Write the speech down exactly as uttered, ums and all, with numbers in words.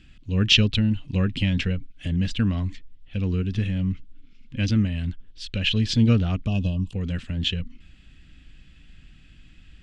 Lord Chiltern, Lord Cantrip, and Mister Monk had alluded to him as a man specially singled out by them for their friendship.